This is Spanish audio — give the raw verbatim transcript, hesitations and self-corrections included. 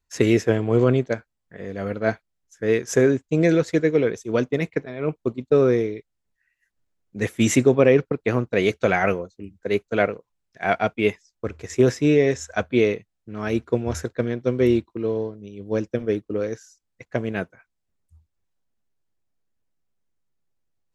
Sí, se ve muy bonita, eh, la verdad. Se, se distinguen los siete colores. Igual tienes que tener un poquito de, de físico para ir porque es un trayecto largo, es un trayecto largo, a, a pie, porque sí o sí es a pie. No hay como acercamiento en vehículo ni vuelta en vehículo, es, es caminata.